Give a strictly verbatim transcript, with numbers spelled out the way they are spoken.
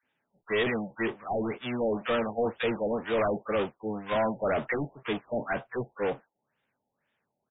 did, and did, I was, you know, during the whole stage, I didn't realize what I was doing wrong, but I basically took my pistol